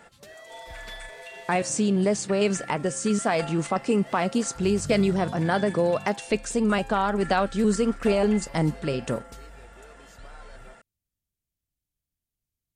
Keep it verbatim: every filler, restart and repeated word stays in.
I've seen less waves at the seaside, you fucking pikeys. Please can you have another go at fixing my car without using crayons and Play-Doh?